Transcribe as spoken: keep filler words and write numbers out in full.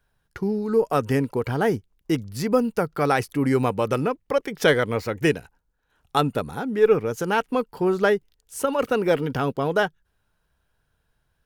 ठुलो अध्ययन कोठालाई एक जीवन्त कला स्टुडियोमा बदल्न प्रतीक्षा गर्न सक्दिनँ। अन्तमा मेरो रचनात्मक खोजलाई समर्थन गर्ने ठाउँ पाउँदा